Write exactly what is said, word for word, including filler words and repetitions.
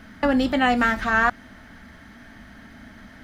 วันนี้เป็นอะไรมาคะ